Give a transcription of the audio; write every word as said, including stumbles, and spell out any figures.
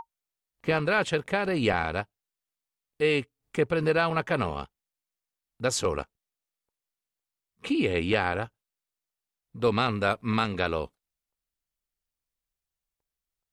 che andrà a cercare Yara e che prenderà una canoa, da sola. Chi è Yara? Domanda Mangalò.